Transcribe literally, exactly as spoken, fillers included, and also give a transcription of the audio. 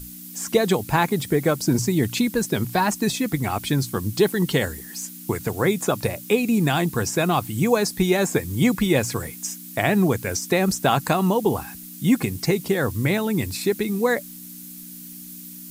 Schedule package pickups and see your cheapest and fastest shipping options from different carriers, with rates up to eighty-nine percent off U S P S and U P S rates. And with the Stamps dot com mobile app, you can take care of mailing and shipping wherever